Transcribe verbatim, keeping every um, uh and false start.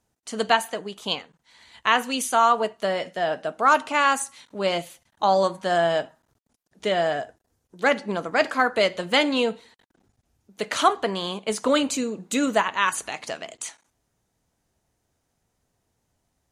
to the best that we can. As we saw with the, the, the broadcast, with all of the, the red, you know, the red carpet, the venue, the company is going to do that aspect of it.